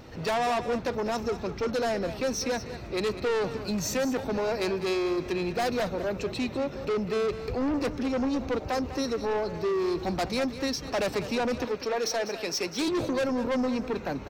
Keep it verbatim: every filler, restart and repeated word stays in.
ya daba cuenta CONAF del control de las emergencias en estos incendios como el de Trinitarias o Rancho Chico, donde hubo un despliegue muy importante de, de combatientes para efectivamente controlar esas emergencias. Y ellos jugaron un rol muy importante.